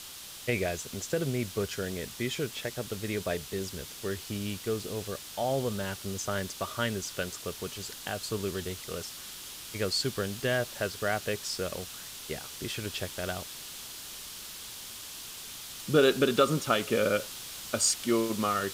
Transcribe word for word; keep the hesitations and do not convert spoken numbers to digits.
Hey guys, instead of me butchering it, be sure to check out the video by Bismuth, where he goes over all the math and the science behind this fence clip, which is absolutely ridiculous. He goes super in depth, has graphics, so yeah, be sure to check that out. But it, but it doesn't take a, a skilled Mario